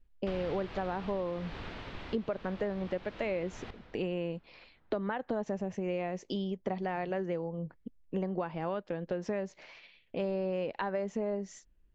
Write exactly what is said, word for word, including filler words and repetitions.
eh, o el trabajo importante de un intérprete es eh, tomar todas esas ideas y trasladarlas de un lenguaje a otro. Entonces, eh, a veces